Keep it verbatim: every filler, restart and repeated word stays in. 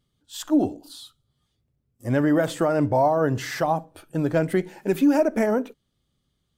schools, in every restaurant and bar and shop in the country. And if you had a parent